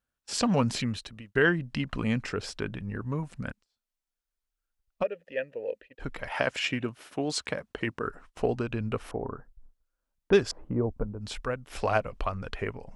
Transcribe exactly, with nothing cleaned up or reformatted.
Someone seems to be very deeply interested in your movements. Out of the envelope, he took a half sheet of foolscap paper, folded into four. This he opened and spread flat upon the table.